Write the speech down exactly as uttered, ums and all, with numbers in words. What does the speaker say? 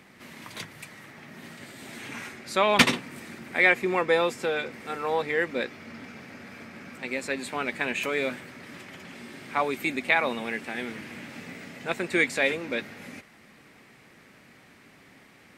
So I got a few more bales to unroll here, but I guess I just wanted to kind of show you how we feed the cattle in the wintertime. Nothing too exciting, but